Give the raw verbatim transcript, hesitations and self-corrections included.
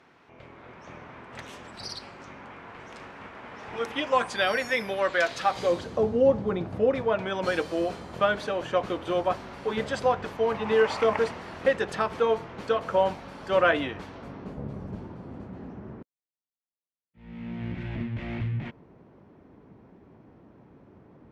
Well, if you'd like to know anything more about Tough Dog's award-winning forty-one millimeter bore foam cell shock absorber, or you'd just like to find your nearest stockist, head to tough dog dot com dot A U.